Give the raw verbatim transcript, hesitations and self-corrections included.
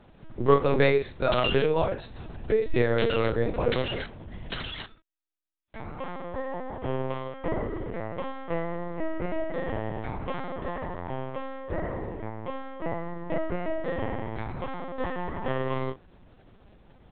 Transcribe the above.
Brooklyn based uh, visual artist. Yeah, whatever. whatever.